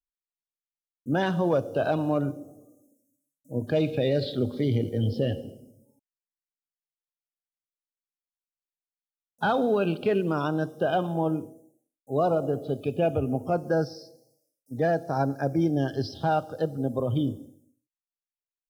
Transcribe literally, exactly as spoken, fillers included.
ما هو التأمل وكيف يسلك فيه الإنسان؟ أول كلمة عن التأمل وردت في الكتاب المقدس جاءت عن أبينا إسحاق ابن إبراهيم.